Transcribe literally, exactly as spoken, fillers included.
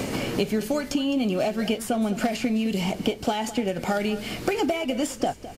If you're fourteen and you ever get someone pressuring you to get plastered at a party, bring a bag of this stuff.